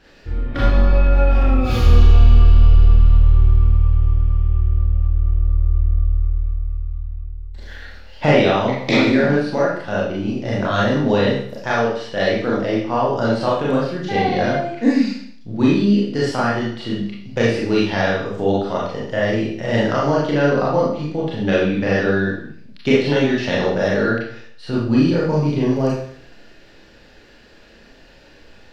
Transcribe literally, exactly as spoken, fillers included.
Hey y'all, I'm your host Mark Covey, and I'm with Alex Day from A P O L Unsolved in West Virginia. We decided to basically have a full content day, and I'm like, you know, I want people to know you better, get to know your channel better, so we are going to be doing like